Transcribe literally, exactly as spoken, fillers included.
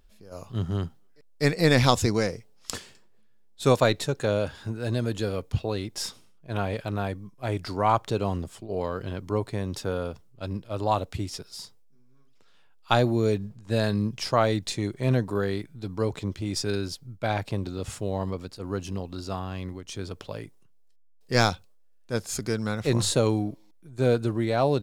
Yeah. Mm-hmm. In in a healthy way. So if I took a an image of a plate and I and I I dropped it on the floor and it broke into a, a lot of pieces, I would then try to integrate the broken pieces back into the form of its original design, which is a plate. Yeah, that's a good metaphor. And so the the reality